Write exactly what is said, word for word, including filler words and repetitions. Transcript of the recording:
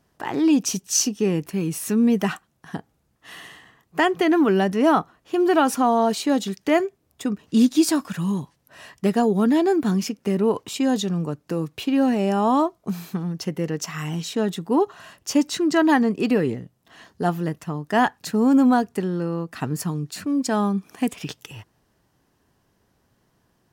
빨리 지치게 돼 있습니다. 딴 때는 몰라도요, 힘들어서 쉬어줄 땐 좀 이기적으로 내가 원하는 방식대로 쉬어주는 것도 필요해요. 제대로 잘 쉬어주고 재충전하는 일요일. 러브레터가 좋은 음악들로 감성 충전해드릴게요.